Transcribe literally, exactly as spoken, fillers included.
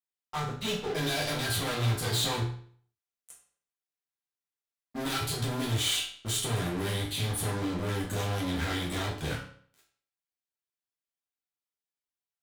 are the people. And, that, and that's what I like that. So, not to diminish the story, where you came from and where you're going and how you got there.